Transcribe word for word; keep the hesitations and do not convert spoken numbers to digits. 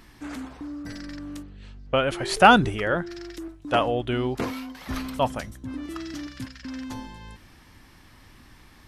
But if I stand here, that will do nothing.